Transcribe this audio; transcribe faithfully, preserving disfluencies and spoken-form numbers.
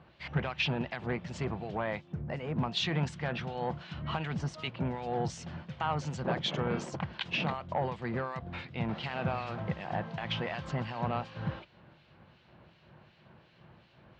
production in every conceivable way. An eight-month shooting schedule, hundreds of speaking roles, thousands of extras, shot all over Europe, in Canada, at, actually at Saint Helena.